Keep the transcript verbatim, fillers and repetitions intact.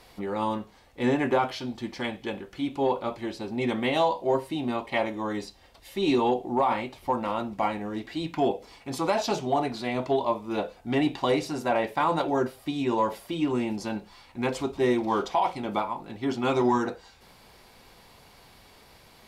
your own. An introduction to transgender people. Up here it says, neither male or female categories feel right for non-binary people. And so that's just one example of the many places that I found that word feel or feelings, and, and that's what they were talking about. And here's another word,